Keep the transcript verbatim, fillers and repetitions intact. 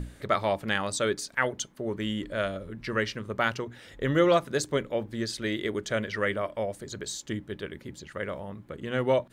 about half an hour, so it's out for the uh, duration of the battle. In real life, at this point, obviously, it would turn its radar off. It's a bit stupid that it keeps its radar on, but you know what?